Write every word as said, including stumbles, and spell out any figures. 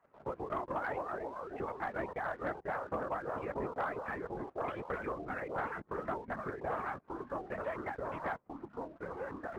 บทต่อไปช่วงท้ายรายการจะกล่าวประวัติที่อธิบายให้ผู้มีประโยชน์อะไรบ้างสำหรับนักศึกษาในรายการนี้ครับ